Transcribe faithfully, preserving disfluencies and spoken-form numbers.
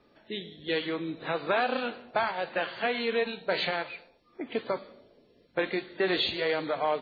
ینتظر بعد خیر البشر. این کتاب برای که دل شیعیان را